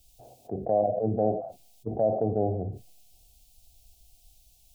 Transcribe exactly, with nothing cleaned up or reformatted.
C'est pas un bon, c'est pas un bon jeu.